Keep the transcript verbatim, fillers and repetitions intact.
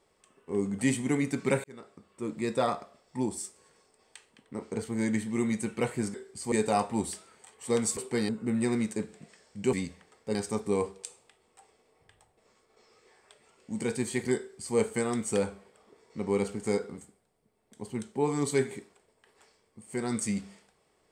když budu mít ty prachy na to G T A plus, no, respektive když budu mít ty prachy z svoje G T A plus, členství peněz by měly mít i doví, tak města to utratit všechny svoje finance, nebo respektive aspoň polovinu svých financí